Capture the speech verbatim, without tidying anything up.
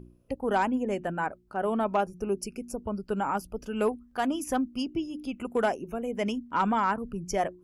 రానియలేదన్నారు. Corona బాధితులు చికిత్స పొందుతున్న ఆసుపత్రుల్లో కనీసం పీపీఈ కిట్లు కూడా ఇవ్వలేదని ఆమె ఆరోపించారు.